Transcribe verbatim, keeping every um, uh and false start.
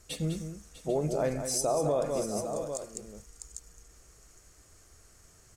wohnt ein Zauber inne.